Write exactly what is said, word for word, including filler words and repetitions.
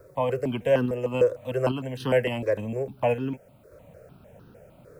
പൗരത്വം കിട്ടുക എന്നുള്ളത് ഒരു നല്ല നിമിഷമായിട്ട് ഞാൻ കരുതുന്നു. പലരിലും